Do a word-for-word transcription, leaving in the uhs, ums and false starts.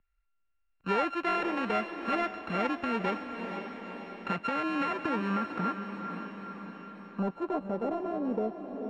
用事があるので早く帰りたいです。課長に何と言いますか？熱が下がらないので